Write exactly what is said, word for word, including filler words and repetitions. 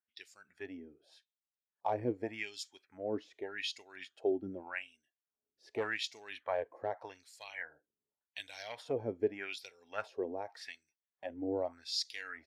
different videos. I have videos with more scary stories told in the rain, scary stories by a crackling fire, and I also have videos that are less relaxing and more on the scary